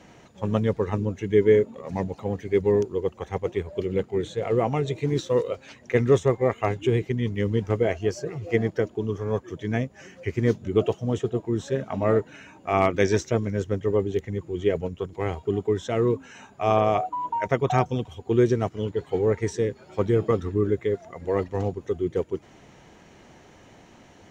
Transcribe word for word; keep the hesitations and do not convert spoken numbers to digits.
সন্মানীয় প্ৰধানমন্ত্ৰীদেৱে আমাৰ মুখ্যমন্ত্ৰীদেৱৰ লগত কথা পাতি সকলোবিলাক কৰিছে আৰু আমাৰ যিখিনি কেন্দ্ৰ চৰকাৰৰ সাহায্য সেইখিনি নিয়মিতভাৱে আহি আছে সেইখিনি তাত কোনো ধৰণৰ ত্ৰুটি নাই সেইখিনি বিগত সময়ছোৱাতো কৰিছে আমাৰ ডিজাষ্টাৰ মেনেজমেণ্টৰ বাবে যিখিনি পুঁজি আবণ্টন কৰা সকলো কৰিছে আৰু এটা কথা আপোনালোক সকলোৱে যেন আপোনালোকে খবৰ ৰাখিছে শদিয়াৰ পৰা ধুবুৰীলৈকে বৰাক ব্ৰহ্মপুত্ৰ দুইটা